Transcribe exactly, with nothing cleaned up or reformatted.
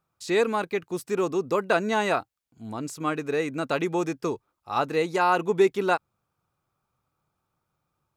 Share market ಕುಸ್ದಿರೋದು ದೊಡ್ಡ್ ಅನ್ಯಾಯ! ಮನ್ಸ್ ಮಾಡಿದ್ರೆ ಇದ್ನ ತಡೀಬೋದಿತ್ತು, ಆದ್ರೆ ಯಾರ್ಗೂ ಬೇಕಿಲ್ಲ.